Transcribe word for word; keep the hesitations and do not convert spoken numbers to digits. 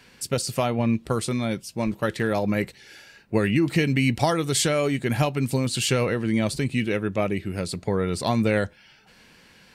specify one person. It's one criteria I'll make where you can be part of the show. You can help influence the show, everything else. Thank you to everybody who has supported us on there.